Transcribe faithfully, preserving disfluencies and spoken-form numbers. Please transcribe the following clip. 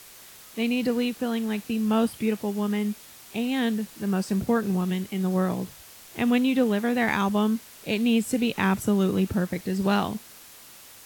They need to leave feeling like the most beautiful woman and the most important woman in the world. And when you deliver their album, it needs to be absolutely perfect as well.